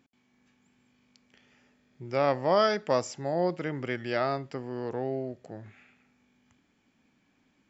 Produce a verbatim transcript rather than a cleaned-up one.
давай посмотрим бриллиантовую руку